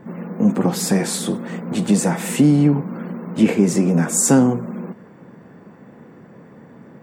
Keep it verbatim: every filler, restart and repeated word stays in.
um processo de desafio, de resignação,